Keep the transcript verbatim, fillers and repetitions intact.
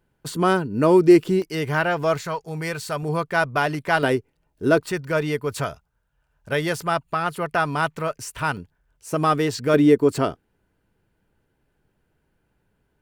यसमा नौदेखि एघार वर्ष उमेर समूहका बालिकालाई लक्षित गरिएको छ र यसमा पाँचवटा मात्र स्थान समावेश गरिएको छ।